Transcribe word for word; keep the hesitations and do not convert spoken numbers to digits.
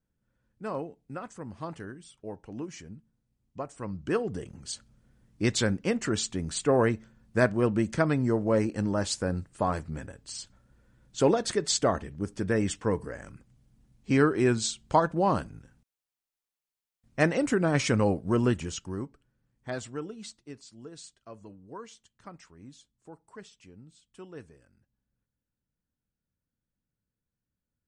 No, not from hunters or pollution, but from buildings. It's an interesting story that will be coming your way in less than five minutes. So let's get started with today's program. Here is part one. An international religious group has released its list of the worst countries for Christians to live in.